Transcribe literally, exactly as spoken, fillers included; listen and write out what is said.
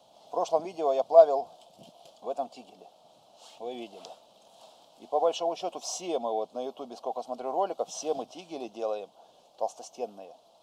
В прошлом видео я плавил в этом тигеле. Вы видели. И по большому счету все мы вот на ютубе, сколько смотрю роликов, все мы тигели делаем толстостенные.